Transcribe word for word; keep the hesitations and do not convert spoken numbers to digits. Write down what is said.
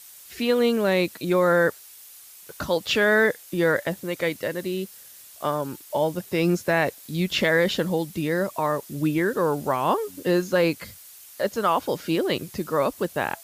feeling like your culture, your ethnic identity, um, all the things that you cherish and hold dear are weird or wrong is like, it's an awful feeling to grow up with that.